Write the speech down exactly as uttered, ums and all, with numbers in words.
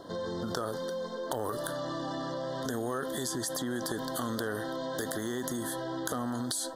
dot org. The work is distributed under the Creative Commons